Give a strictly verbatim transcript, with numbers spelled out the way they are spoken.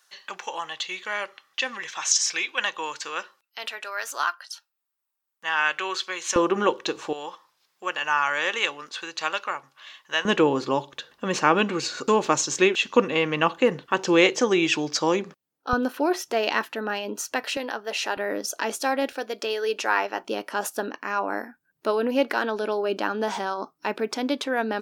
and put on a tea gown. Generally fast asleep when I go to her. And her door is locked? Nah, door's very seldom locked at four. Went an hour earlier once with a telegram, and then the door was locked. And Miss Hammond was so fast asleep she couldn't hear me knocking. Had to wait till the usual time. On the fourth day after my inspection of the shutters, I started for the daily drive at the accustomed hour. But when we had gone a little way down the hill, I pretended to remember